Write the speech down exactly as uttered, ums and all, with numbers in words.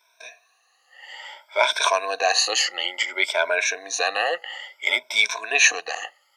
وقتی خانم دستاشون اینجوری به کمرشون میزنن یعنی دیوونه شدن.